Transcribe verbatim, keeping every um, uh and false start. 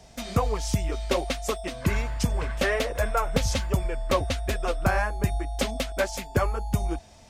knowing she a dope, sucking dick, chewing cat, and I heard she on that blow. Did a line, maybe two, now she down to do the